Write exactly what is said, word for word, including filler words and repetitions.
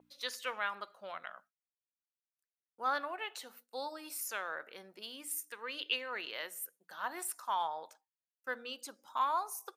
just around the corner. Well, in order to fully serve in these three areas, God has called for me to pause the